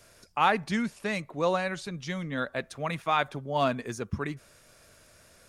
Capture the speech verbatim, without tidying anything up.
I do think Will Anderson Junior at twenty-five to one is a pretty